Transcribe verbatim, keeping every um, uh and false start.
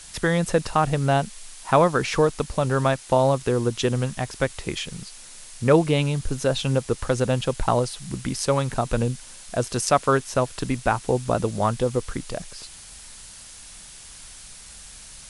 Experience had taught him that, however short the plunder might fall of their legitimate expectations, no gang in possession of the presidential palace would be so incompetent as to suffer itself to be baffled by the want of a pretext.